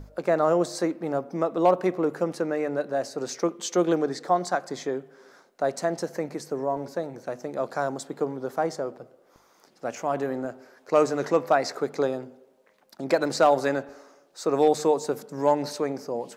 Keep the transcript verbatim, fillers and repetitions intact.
Again, I always see, you know, a lot of people who come to me and that they're sort of stru struggling with this contact issue, they tend to think it's the wrong thing. They think, okay, I must be coming with the face open. So they try doing the, closing the club face quickly and, and get themselves in a, sort of all sorts of wrong swing thoughts.